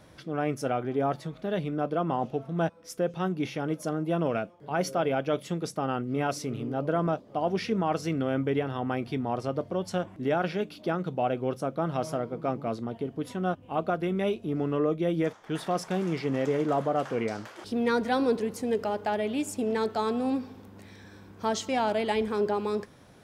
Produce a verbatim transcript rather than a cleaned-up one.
Շնորհային ծրագրերի արդյունքները հիմնադրամը ամփոփում է Ստեփան Գիշյանի ծննդյան օրը։ Այս տարի աջակցություն կստանան Միասին հիմնադրամը, Տավուշի մարզի Նոյեմբերյան համայնքի մարզադպրոցը, Լիարժեք կյանք բարեգործական հասարակական կազմակերպությունը, Ակադեմիայի իմունոլոգիայի և հյուսվածքային ինժեներիայի լաբորատորիան։ Հիմնադրամ ընտրությունը կատարելիս հիմնականում հաշվի առել այն հանգամանք